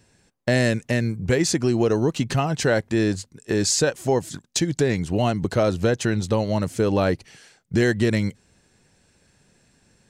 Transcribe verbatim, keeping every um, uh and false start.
And and basically what a rookie contract is is set for two things. One, because veterans don't want to feel like they're getting